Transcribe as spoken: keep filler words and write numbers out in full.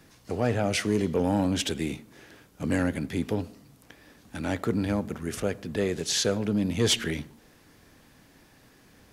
The White House really belongs to the American people, and I couldn't help but reflect a day that's seldom in history